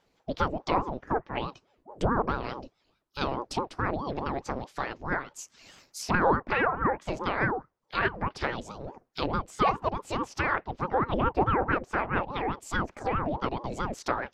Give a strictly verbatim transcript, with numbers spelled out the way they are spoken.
because it does incorporate dual band and two twenty, even though it's only five watts. So PowerWorks is now advertising, and it says that it's in stock. If we go to their website right here, it says clearly that it is in stock.